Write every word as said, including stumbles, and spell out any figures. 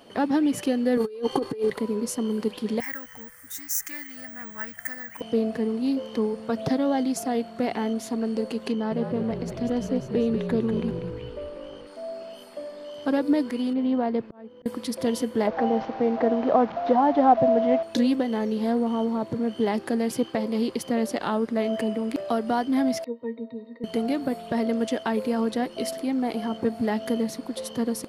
अब हम इसके अंदर वेव को पेंट करेंगे, समुद्र की लहरों को, जिसके लिए मैं वाइट कलर को पेंट करूँगी। तो पत्थरों वाली साइड पे एंड समुद्र के किनारे पे मैं इस तरह से पेंट करूँगी। और अब मैं ग्रीनरी वाले पार्ट पे कुछ इस तरह से ब्लैक कलर से पेंट करूँगी। और जहाँ जहाँ पे मुझे ट्री बनानी है वहाँ वहाँ पे मैं ब्लैक कलर से पहले ही इस तरह से आउटलाइन कर लूँगी और बाद में हम इसके ऊपर डिटेल कर देंगे। बट पहले मुझे आइडिया हो जाए इसलिए मैं यहाँ पे ब्लैक कलर से कुछ इस तरह से